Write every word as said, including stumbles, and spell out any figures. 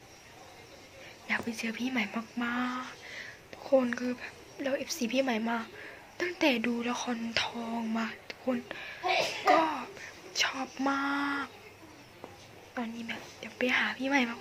อยากไปเจอพี่ใหม่มากๆทุกคนคือแบบเราเอฟซีพี่ใหม่มาตั้งแต่ดูละครทองมาทุกคนก็ชอบมากตอนนี้แบบอยากไปหาพี่ใหม่